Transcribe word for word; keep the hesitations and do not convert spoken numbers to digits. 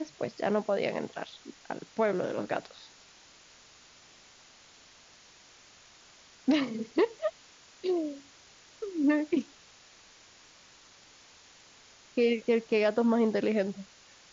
pues ya no podían entrar al pueblo de los gatos. ¿Qué, qué, qué gatos más inteligentes?